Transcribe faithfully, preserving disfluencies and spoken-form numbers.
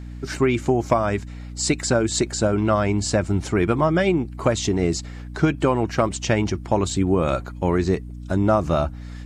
three four five, six zero six zero nine seven three. But my main question is, could Donald Trump's change of policy work, or is it another